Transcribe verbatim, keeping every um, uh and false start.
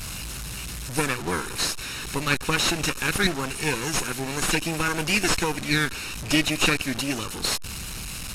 then it works. But my question to everyone is, everyone that's taking vitamin D this COVID year, did you check your D levels?